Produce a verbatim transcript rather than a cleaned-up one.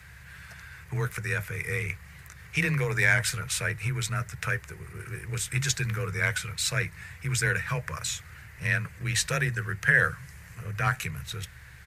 who worked for the F A A. He didn't go to the accident site. He was not the type that it was. He just didn't go to the accident site. He was there to help us, and we studied the repair uh, documents as